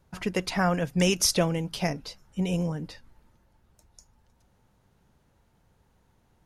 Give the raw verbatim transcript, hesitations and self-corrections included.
after the town of Maidstone in Kent, in England.